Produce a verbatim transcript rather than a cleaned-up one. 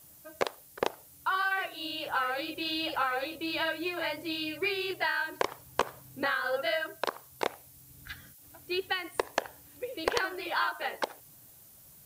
R E R E B R E B O U N D, rebound. Malibu. Defense. Become the offense.